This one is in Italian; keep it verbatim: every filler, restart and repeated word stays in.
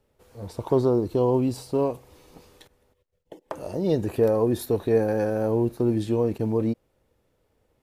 Questa cosa che ho visto, eh, niente, che ho visto che ho avuto le visioni che morì,